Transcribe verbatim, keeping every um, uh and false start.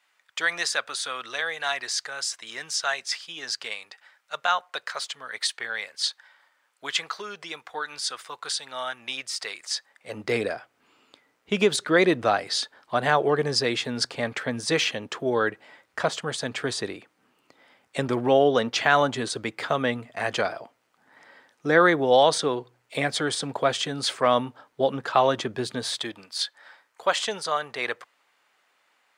During this episode, Larry and I discuss the insights he has gained about the customer experience, which include the importance of focusing on need states and data. He gives great advice on how organizations can transition toward customer centricity and the role and challenges of becoming agile. Larry will also answer some questions from Walton College of Business students, questions on data